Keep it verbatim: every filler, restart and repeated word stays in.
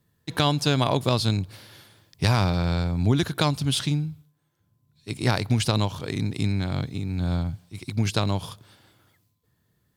kanten, maar ook wel zijn ja, uh, moeilijke kanten misschien. Ik, ja, ik moest daar nog in... in, uh, in uh, ik, ik moest daar nog...